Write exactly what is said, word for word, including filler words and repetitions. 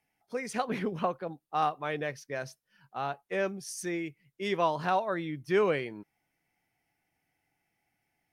Please help me welcome uh, my next guest, uh, M C Evil. How are you doing?